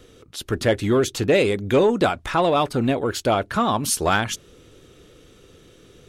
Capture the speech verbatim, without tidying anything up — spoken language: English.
Protect yours today at go dot palo alto networks dot com slash